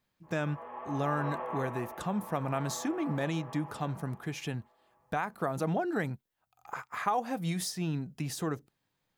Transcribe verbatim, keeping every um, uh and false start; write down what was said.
them learn where they've come from. And I'm assuming many do come from Christian backgrounds. I'm wondering, how have you seen these sort of